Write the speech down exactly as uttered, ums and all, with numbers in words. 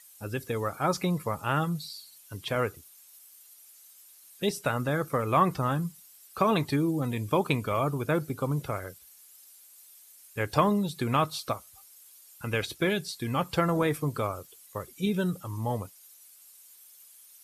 as if they were asking for alms and charity. They stand there for a long time, calling to and invoking God without becoming tired. Their tongues do not stop, and their spirits do not turn away from God for even a moment.